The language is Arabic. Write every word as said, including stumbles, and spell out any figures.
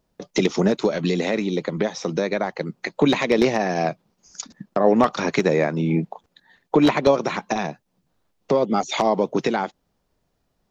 التليفونات وقبل الهري اللي كان بيحصل ده يا جدع، كان كان كل حاجه ليها رونقها كده يعني، كل حاجه واخده حقها. تقعد مع اصحابك وتلعب